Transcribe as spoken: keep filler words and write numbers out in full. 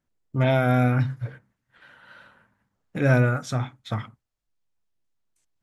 ما لا لا، صح صح.